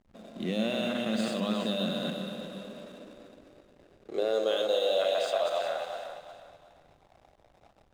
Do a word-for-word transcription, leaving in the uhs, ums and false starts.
يا حسرة. ما معنى